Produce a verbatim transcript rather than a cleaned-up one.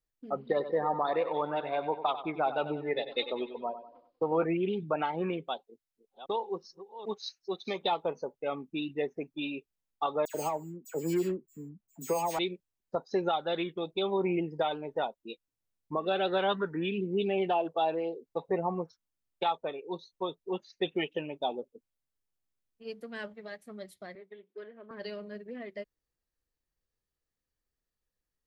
अब हम्म। जैसे हमारे ओनर है वो काफी ज्यादा बिजी रहते हैं कभी कभार, तो वो रील बना ही नहीं पाते। तो उस उस उसमें क्या कर सकते हैं हम कि जैसे कि अगर हम रील, जो हमारी सबसे ज्यादा रीच होती है वो रील्स डालने से आती है, मगर अगर हम रील ही नहीं डाल पा रहे तो फिर हम उस क्या करें, उस उस, उस सिचुएशन में क्या कर सकते ये तो मैं आपकी बात समझ पा रही हूँ, बिल्कुल हमारे ओनर भी हर टाइम